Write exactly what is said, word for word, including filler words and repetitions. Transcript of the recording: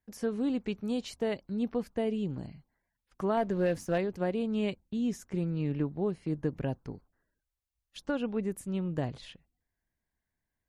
вылепить нечто неповторимое, вкладывая в свое творение искреннюю любовь и доброту. Что же будет с ним дальше?